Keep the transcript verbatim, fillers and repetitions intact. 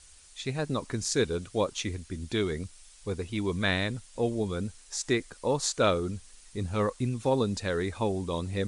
She had not considered what she had been doing, whether he were man or woman, stick or stone, in her involuntary hold on him.